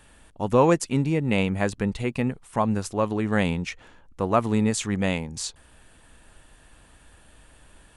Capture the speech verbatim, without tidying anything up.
Although its Indian name has been taken from this lovely range, the loveliness remains.